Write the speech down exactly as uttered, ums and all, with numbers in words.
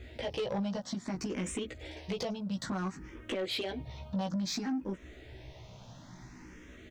থাকে omega three fatty acid, vitamin B twelve, calcium, magnesium ও